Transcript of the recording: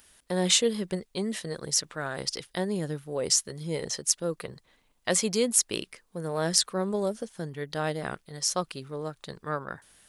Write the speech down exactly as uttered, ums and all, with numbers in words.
and I should have been infinitely surprised if any other voice than his had spoken, as he did speak when the last grumble of the thunder died out in a sulky, reluctant murmur.